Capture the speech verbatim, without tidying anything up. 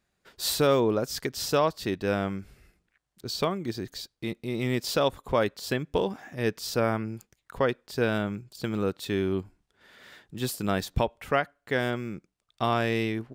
So let's get started. Um, the song is ex in, in itself quite simple. It's um, quite um, similar to just a nice pop track. Um, I